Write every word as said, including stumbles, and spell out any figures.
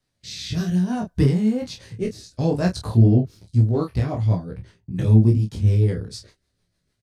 Shut up, bitch. It's, oh, that's cool. You worked out hard. Nobody cares.